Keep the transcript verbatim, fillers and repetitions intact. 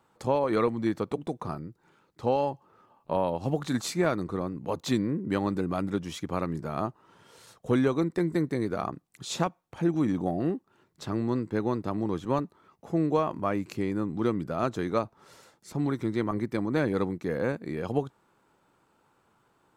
더 여러분들이 더 똑똑한, 더 어, 허벅지를 치게 하는 그런 멋진 명언들 만들어주시기 바랍니다. 권력은 땡땡땡이다. 샵 팔구일공, 장문 백 원, 단문 오십 원, 콩과 마이케이는 무료입니다. 저희가 선물이 굉장히 많기 때문에 여러분께 예, 허벅지